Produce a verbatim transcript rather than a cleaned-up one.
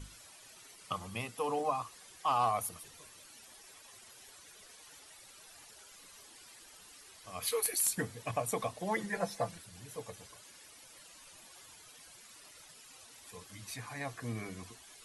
あの、メトロは、ああ、すいません。あ、そうですよね。あ、そうか、婚姻でらしたんですね。そうか、そうか。そう、いち早く